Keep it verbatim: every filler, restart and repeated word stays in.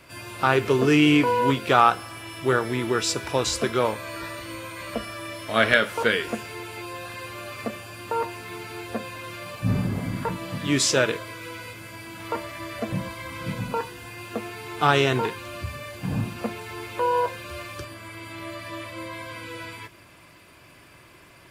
I believe we got where we were supposed to go. I have faith. You said it. I end it.